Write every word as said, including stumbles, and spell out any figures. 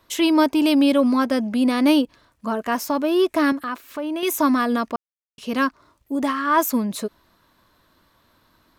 श्रीमतीले मेरो मद्दत बिना नै घरका सबै काम आफै नै सम्हाल्न पर्ने देखेर उदास हुन्छु।